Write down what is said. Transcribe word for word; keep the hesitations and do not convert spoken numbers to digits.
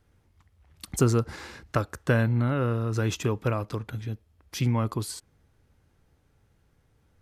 C Z, tak ten zajišťuje operátor, takže přímo jako